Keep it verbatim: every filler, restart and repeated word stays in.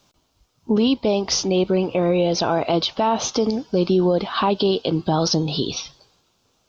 Lee Bank's neighbouring areas are Edgbaston, Ladywood, Highgate and Bellston Heath.